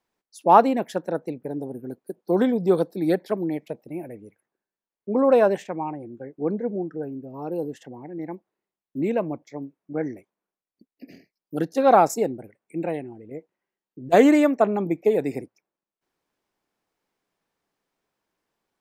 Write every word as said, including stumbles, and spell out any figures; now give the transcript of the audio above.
சுவாதி நட்சத்திரத்தில் பிறந்தவர்களுக்கு தொழில் உத்தியோகத்தில் ஏற்ற முன்னேற்றத்தினை அடைவீர்கள். உங்களுடைய அதிர்ஷ்டமான எண்கள் ஒன்று, மூன்று, ஐந்து, ஆறு. அதிர்ஷ்டமான நிறம் நீலம் மற்றும் வெள்ளை. விருச்சிக ராசி அன்பர்கள், இன்றைய நாளிலே தைரியம், தன்னம்பிக்கை அதிகரிக்கும்.